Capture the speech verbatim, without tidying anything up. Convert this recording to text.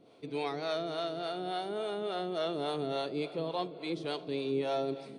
دعائك رب شقيا